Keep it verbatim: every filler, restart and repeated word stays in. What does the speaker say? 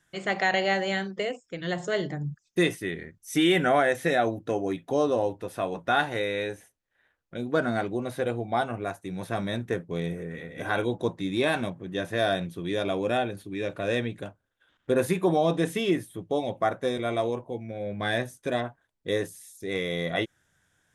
esa carga de antes que no la sueltan. Sí, sí, sí, no, ese autoboicot o autosabotaje es, eh, bueno, en algunos seres humanos, lastimosamente, pues es algo cotidiano, pues ya sea en su vida laboral, en su vida académica. Pero sí, como vos decís, supongo, parte de la labor como maestra es, eh, hay